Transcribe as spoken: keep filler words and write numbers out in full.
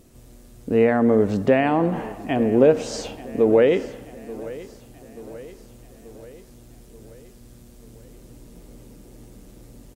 The air moves down and lifts the weight.